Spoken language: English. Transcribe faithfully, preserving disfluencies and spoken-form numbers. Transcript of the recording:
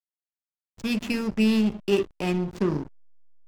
T Q B eight N two.